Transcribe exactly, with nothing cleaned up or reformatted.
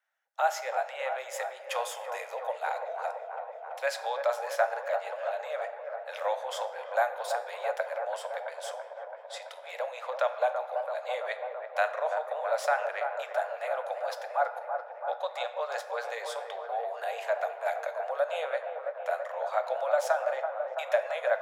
hacia la nieve y se pinchó su dedo con la aguja. Tres gotas de sangre cayeron en la nieve. El rojo sobre el blanco se veía tan hermoso que pensó: si tuviera un hijo tan blanco como la nieve, tan rojo como la sangre y tan negro como este marco. Poco tiempo después de eso tuvo una hija tan blanca como la nieve, tan roja como la sangre y tan negra